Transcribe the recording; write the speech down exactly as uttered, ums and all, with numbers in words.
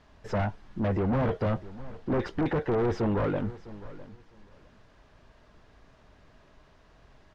medio muerto, le explica que es un golem.